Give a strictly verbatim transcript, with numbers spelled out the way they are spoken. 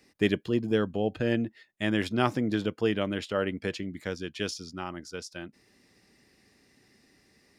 They depleted their bullpen, and there's nothing to deplete on their starting pitching because it just is non-existent.